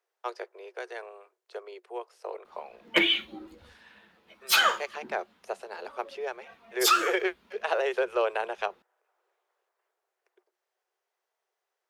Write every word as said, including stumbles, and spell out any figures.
นอกจากนี้ก็ยังจะมีพวกโซนของ อืมคล้ายๆกับศาสนาและความเชื่อไหมหรือ อะไรโซนๆนั้นนะครับ